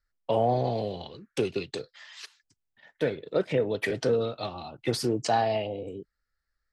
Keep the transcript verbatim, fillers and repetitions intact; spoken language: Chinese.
哦，对对对对，而且我觉得呃，就是在